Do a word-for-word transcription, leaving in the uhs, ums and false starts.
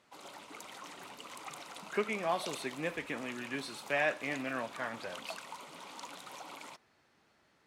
Cooking also significantly reduces fat and mineral contents.